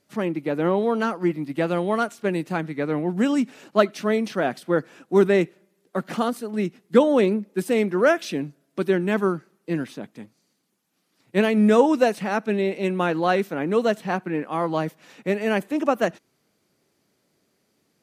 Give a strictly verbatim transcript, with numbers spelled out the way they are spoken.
praying together, and we're not reading together, and we're not spending time together, and we're really like train tracks where, where they are constantly going the same direction, but they're never intersecting. And I know that's happening in my life, and I know that's happening in our life, and, and I think about that.